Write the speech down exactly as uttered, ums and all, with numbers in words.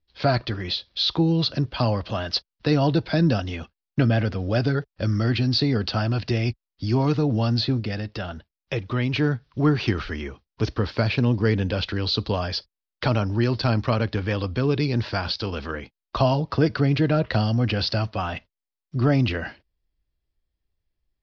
Factories, schools, and power plants, they all depend on you. No matter the weather, emergency, or time of day, you're the ones who get it done. At Grainger, we're here for you with professional-grade industrial supplies. Count on real-time product availability and fast delivery. Call, click Grainger dot com, or just stop by. Grainger.